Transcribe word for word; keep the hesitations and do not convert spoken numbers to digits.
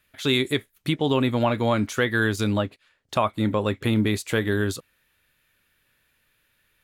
Actually, if people don't even want to go on triggers and like talking about like pain-based triggers,